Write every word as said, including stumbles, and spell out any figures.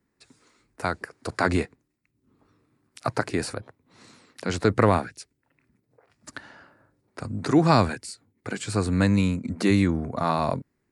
tak to tak je. A taký je svet. Takže to je prvá vec. Tá druhá vec, prečo sa zmeny dejú a